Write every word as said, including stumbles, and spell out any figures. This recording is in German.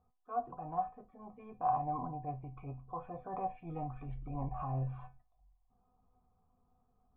Dort übernachteten sie bei einem Universitätsprofessor, der vielen Flüchtlingen half.